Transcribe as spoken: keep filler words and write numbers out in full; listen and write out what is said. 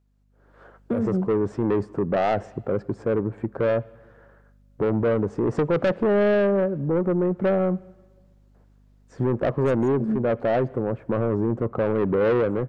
Essas uhum. coisas assim, meio estudar, assim, parece que o cérebro fica bombando, assim. E sem contar que é bom também pra se juntar com os amigos no fim da tarde, tomar um chimarrãozinho, trocar uma ideia, né?